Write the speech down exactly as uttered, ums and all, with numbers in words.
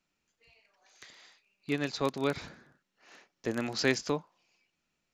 Y en el software tenemos esto,